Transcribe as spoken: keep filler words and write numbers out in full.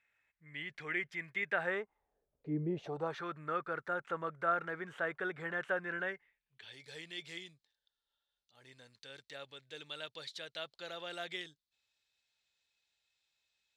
मी थोडी चिंतित आहे की मी शोधाशोध न करता चमकदार नवीन सायकल घेण्याचा निर्णय घाईघाईने घेईन आणि नंतर त्याबद्दल मला पश्चाताप करावा लागेल.